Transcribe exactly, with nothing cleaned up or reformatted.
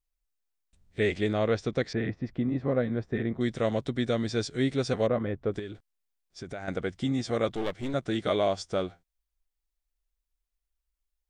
Reeglina arvestatakse Eestis kinnisvarainvesteeringuid raamatupidamises õiglase vara meetodil. See tähendab, et kinnisvara tuleb hinnata igal aastal.